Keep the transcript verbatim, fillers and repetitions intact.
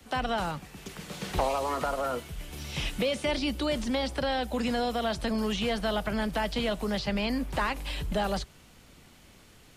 Tarda. Hola, bona tarda. Bé, Sergi, tu ets mestre coordinador de les tecnologies de l'aprenentatge i el coneixement, T A C, de les